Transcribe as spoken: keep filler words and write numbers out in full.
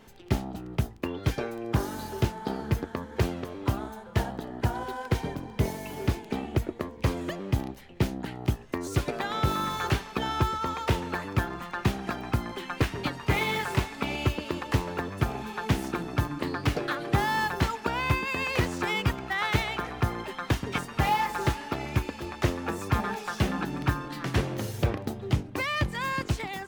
There's a chance